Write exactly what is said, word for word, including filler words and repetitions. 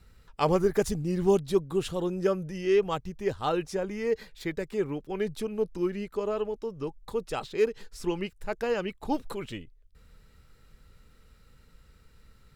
আমাদের কাছে নির্ভরযোগ্য সরঞ্জাম দিয়ে মাটিতে হাল চালিয়ে সেটাকে রোপণের জন্য তৈরি করার মতো দক্ষ চাষের শ্রমিক থাকায় আমি খুব খুশি।